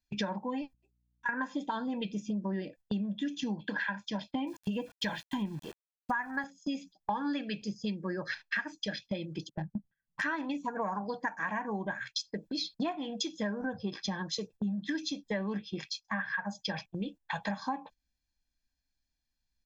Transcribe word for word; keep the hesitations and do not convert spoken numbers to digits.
жоргүй Pharmacist only medicine буюу эмзүүчийн өгдөг хагас жортой юм. Тэгээд жортой юм гэж. Pharmacist only medicine буюу хагас жортой юм гэж байна. Та энэ сан руу оронгуудаа гараараа өөрөө авчдаг биш. Яг эмчид завиураа хэлж байгаа юм шиг эмзүүчид завиур хэлж та хагас жортмыг тодорхойд